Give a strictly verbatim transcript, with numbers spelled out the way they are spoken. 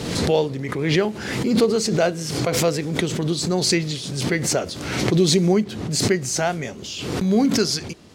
polo de microrregião e em todas as cidades para fazer com que os produtos não sejam desperdiçados. Produzir muito, desperdiçar menos. Muitas